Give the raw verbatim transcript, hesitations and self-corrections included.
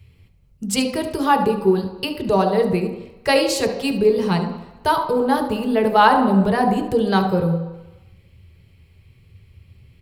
ਜੇਕਰ ਤੁਹਾਡੇ ਕੋਲ ਇੱਕ ਡਾਲਰ ਦੇ ਕਈ ਸ਼ੱਕੀ ਬਿੱਲ ਹਨ, ਤਾਂ ਉਨ੍ਹਾਂ ਦੇ ਲੜਵਾਰ ਨੰਬਰਾਂ ਦੀ ਤੁਲਨਾ ਕਰੋ।